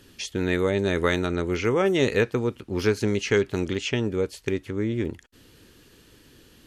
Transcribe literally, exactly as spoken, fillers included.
Отечественная война и война на выживание, это вот уже замечают англичане двадцать третьего июня.